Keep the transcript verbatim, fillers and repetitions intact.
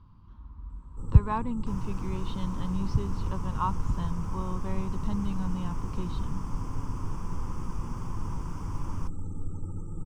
The routing configuration and usage of an aux send will vary depending on the application.